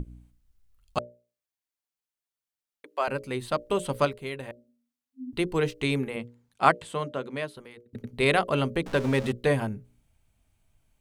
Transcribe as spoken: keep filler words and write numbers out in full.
ਭਾਰਤ ਲਈ ਸਭ ਤੋਂ ਸਫਲ ਖੇਡ ਹੈ। ਭਾਰਤੀ ਪੁਰਸ਼ ਟੀਮ ਨੇ ਅੱਠ ਸੋਨ ਤਗਮਿਆਂ ਸਮੇਤ ਤੇਰਾਂ ਓਲੰਪਿਕ ਤਗਮੇ ਜਿੱਤੇ ਹਨ।